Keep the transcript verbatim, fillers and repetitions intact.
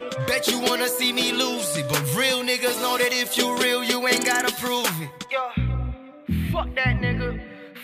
Bet you wanna see me lose it, but real niggas know that if you real, you ain't gotta prove it. Yo, fuck that nigga.